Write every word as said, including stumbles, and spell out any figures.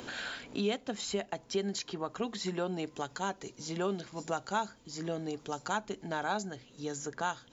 И это все оттеночки вокруг, зеленые плакаты, зеленых в облаках, зеленые плакаты на разных языках.